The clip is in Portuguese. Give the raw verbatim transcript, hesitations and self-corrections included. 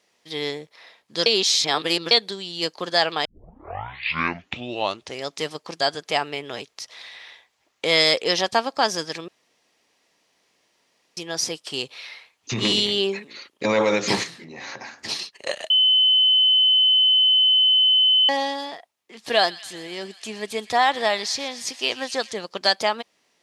dormir sempre medo e acordar mais. Exemplo, ontem ele teve acordado até à meia-noite. Uh, eu já estava quase a dormir e não sei o quê. E... ele é uma da fofinha. uh, pronto, eu estive a tentar dar as cenas, não sei o quê, mas ele teve acordado até à meia-noite.